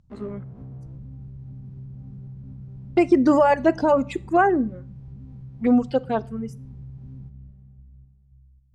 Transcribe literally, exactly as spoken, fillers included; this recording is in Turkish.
o zaman. Peki duvarda kauçuk var mı? Yumurta kartonu istedim.